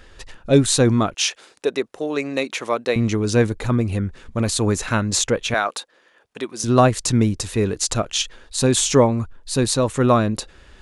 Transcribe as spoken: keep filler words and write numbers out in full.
Oh, so much, that the appalling nature of our danger was overcoming him when I saw his hand stretch out. But it was life to me to feel its touch, so strong, so self-reliant.